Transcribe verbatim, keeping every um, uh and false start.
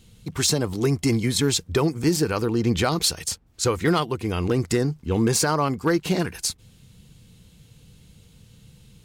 eighty percent of LinkedIn users don't visit other leading job sites. So if you're not looking on LinkedIn, you'll miss out on great candidates